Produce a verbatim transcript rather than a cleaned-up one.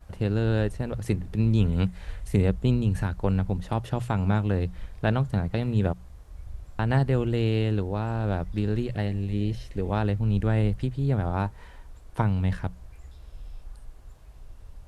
เทเลอร์เช่นแบบศิลปินหญิงศิลปินหญิงสากลนะผมชอบชอบฟังมากเลยและนอกจากนั้นก็ยังมีแบบลานาเดลเรย์หรือว่าแบบบิลลี่ไอลิชหรือว่าอะไรพวกนี้ด้วยพี่ๆยังแบบว่าฟังไหมครับ